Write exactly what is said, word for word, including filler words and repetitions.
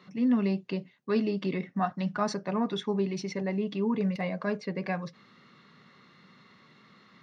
linnuliiki või liigirühma ning kaasata loodushuvilisi selle liigi uurimise ja kaitsetegevust.